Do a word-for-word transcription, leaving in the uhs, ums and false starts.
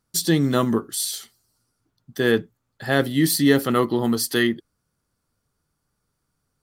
interesting numbers that have U C F and Oklahoma State